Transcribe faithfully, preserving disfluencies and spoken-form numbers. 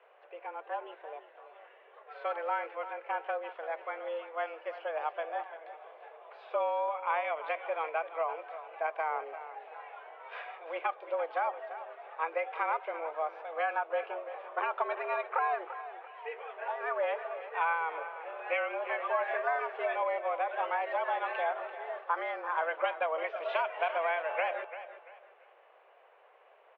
Speak and not tell me for left. So the law enforcement can't tell me for left when we when history happened there. So I objected on that ground that um, we have to do a job and they cannot remove us. We are not breaking, we're not committing any crime. Anyway, um, they removed me for six I don't feel no way about that. My job, I don't care. I mean, I regret that we missed the shot. That's what I regret.